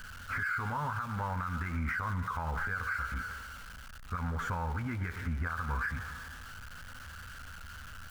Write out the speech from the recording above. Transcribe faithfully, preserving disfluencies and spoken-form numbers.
که شما هم مانند ایشان کافر شوید و مساوی یکدیگر باشید.